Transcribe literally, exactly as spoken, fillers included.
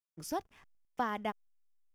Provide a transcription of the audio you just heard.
xuất và đặc